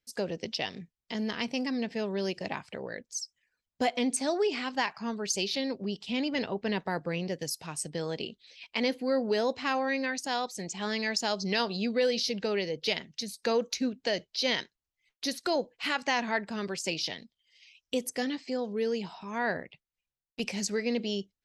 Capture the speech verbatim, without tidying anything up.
go to the gym. And I think I'm going to feel really good afterwards. But until we have that conversation, we can't even open up our brain to this possibility. And if we're willpowering ourselves and telling ourselves, no, you really should go to the gym. Just go to the gym. Just go have that hard conversation. It's going to feel really hard because we're going to be